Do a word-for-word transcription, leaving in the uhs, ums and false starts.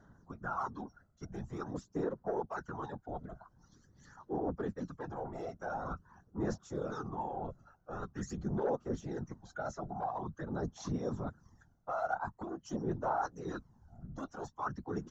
cuidado que devemos ter com o patrimônio público. O prefeito Pedro Almeida, neste ano, designou que a gente buscasse alguma alternativa para a continuidade do transporte coletivo.